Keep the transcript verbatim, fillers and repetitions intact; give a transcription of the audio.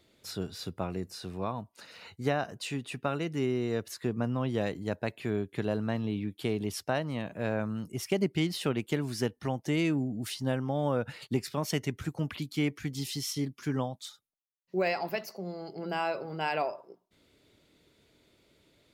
Se, se parler, de se voir. Il y a, tu, tu parlais des, parce que maintenant il y a, il y a pas que, que l'Allemagne, les U K et l'Espagne. Euh, est-ce qu'il y a des pays sur lesquels vous êtes plantés où, où finalement euh, l'expérience a été plus compliquée, plus difficile, plus lente? Ouais, en fait, ce qu'on on a, on a alors.